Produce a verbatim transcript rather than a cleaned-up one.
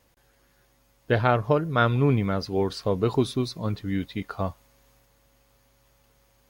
به هر حال ممنونیم از قرصها، بخصوص آنتی بیوتیکها.